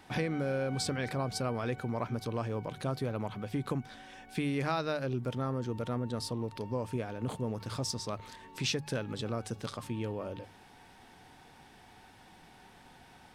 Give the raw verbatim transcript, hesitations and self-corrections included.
رحيم. مستمعي الكرام، السلام عليكم ورحمة الله وبركاته. أهلا مرحبا فيكم في هذا البرنامج، وبرنامجنا نسلط الضوء فيه على نخبة متخصصة في شتى المجالات الثقافية والإعلامية.